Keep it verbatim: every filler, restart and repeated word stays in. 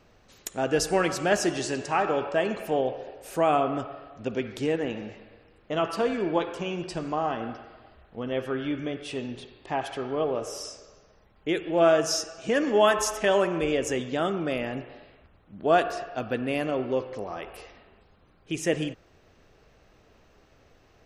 Uh, this morning's message is entitled, Thankful from the Beginning. And I'll tell you what came to mind whenever you mentioned Pastor Willis. It was him once telling me as a young man what a banana looked like. He said he